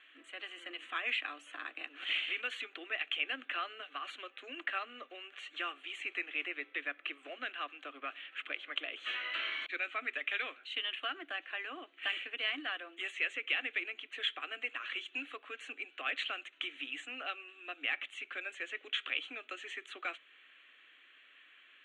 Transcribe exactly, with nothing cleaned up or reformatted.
Ja, das ist eine Falschaussage. Wie man Symptome erkennen kann, was man tun kann und ja, wie Sie den Redewettbewerb gewonnen haben, darüber sprechen wir gleich. Schönen Vormittag, hallo. Schönen Vormittag, hallo. Danke für die Einladung. Ja, sehr, sehr gerne. Bei Ihnen gibt es ja spannende Nachrichten. Vor kurzem in Deutschland gewesen. Ähm, man merkt, Sie können sehr, sehr gut sprechen und das ist jetzt sogar